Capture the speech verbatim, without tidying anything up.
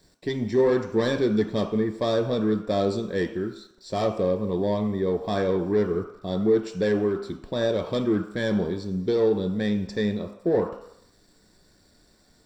King George granted the company five hundred thousand acres south of and along the Ohio River, on which they were to plant a hundred families and build and maintain a fort.